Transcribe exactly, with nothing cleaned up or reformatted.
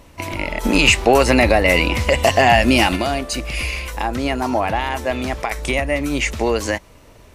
É, minha esposa, né, galerinha? Minha amante, a minha namorada, a minha paquera é minha esposa.